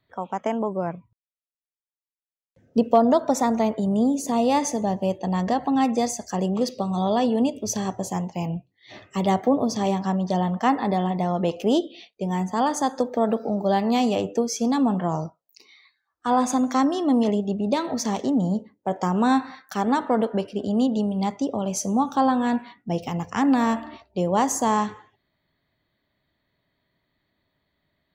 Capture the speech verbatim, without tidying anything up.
Kabupaten Bogor. Di pondok pesantren ini, saya sebagai tenaga pengajar sekaligus pengelola unit usaha pesantren. Adapun usaha yang kami jalankan adalah Dawa Bakery dengan salah satu produk unggulannya yaitu cinnamon roll. Alasan kami memilih di bidang usaha ini, pertama karena produk bakery ini diminati oleh semua kalangan, baik anak-anak, dewasa,